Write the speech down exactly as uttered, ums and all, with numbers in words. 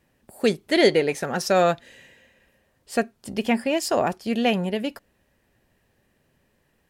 skiter i det liksom. Alltså, så att det kanske är så att ju längre vi